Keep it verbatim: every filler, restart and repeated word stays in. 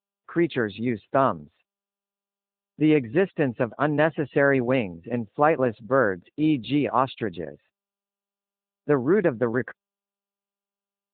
creatures use thumbs. The existence of unnecessary wings in flightless birds, for example ostriches. The root of the recursion